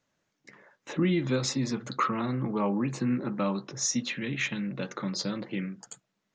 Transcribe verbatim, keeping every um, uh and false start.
Three verses of the Quran were written about a situation that concerned him.